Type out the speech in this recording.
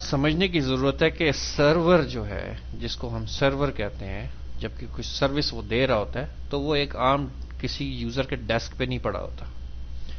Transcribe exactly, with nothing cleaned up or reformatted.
समझने की जरूरत है कि सर्वर जो है, जिसको हम सर्वर कहते हैं, जबकि कुछ सर्विस वो दे रहा होता है, तो वो एक आम किसी यूजर के डेस्क पे नहीं पड़ा होता।